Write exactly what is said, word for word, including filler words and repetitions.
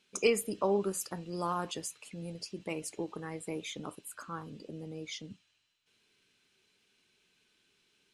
It is the oldest and largest community-based organization of its kind in the nation.